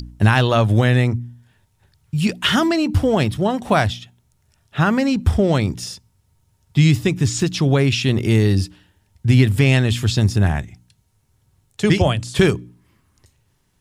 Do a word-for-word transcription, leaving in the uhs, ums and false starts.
and I love winning. You, how many points, one question, how many points do you think the situation is the advantage for Cincinnati? Two the, points. Two.